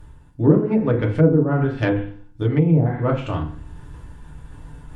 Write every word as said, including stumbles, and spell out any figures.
Whirling it like a feather round his head, the maniac rushed on.